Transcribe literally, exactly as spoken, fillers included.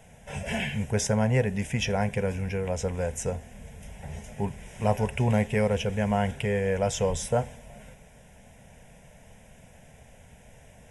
in questa maniera è difficile anche raggiungere la salvezza. La fortuna è che ora abbiamo anche la sosta.